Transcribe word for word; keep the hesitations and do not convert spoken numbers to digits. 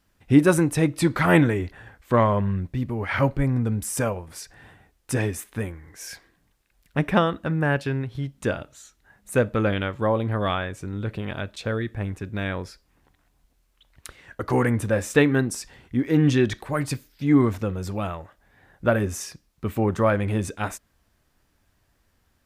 He doesn't take too kindly from people helping themselves to his things." "I can't imagine he does," said Bellona, rolling her eyes and looking at her cherry-painted nails. "According to their statements, you injured quite a few of them as well. That is, before driving his ass..."